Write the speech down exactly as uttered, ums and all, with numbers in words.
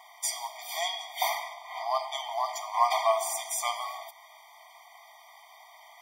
So we think one day we want to run about six, seven